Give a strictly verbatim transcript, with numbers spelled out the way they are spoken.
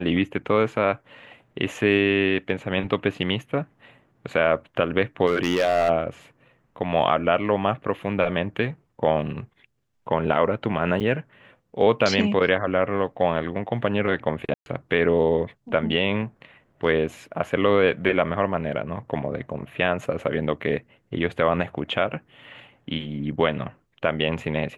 y viste todo esa, ese pensamiento pesimista, o sea, tal vez podrías como hablarlo más profundamente con, con Laura, tu manager, o también Sí. podrías hablarlo con algún compañero de confianza, pero Ujú. también pues hacerlo de, de la mejor manera, ¿no? Como de confianza, sabiendo que ellos te van a escuchar y bueno, también si necesitas